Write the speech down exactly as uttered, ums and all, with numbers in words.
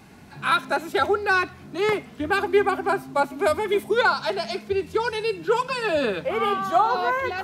Ach, das ist Jahrhundert. Nee, wir machen, wir machen was, was wie früher. Eine Expedition in den Dschungel. In den Dschungel?